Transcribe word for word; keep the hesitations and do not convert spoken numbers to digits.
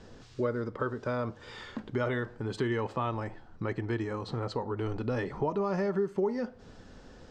weather, the perfect time to be out here in the studio finally making videos, and that's what we're doing today. What do I have here for you?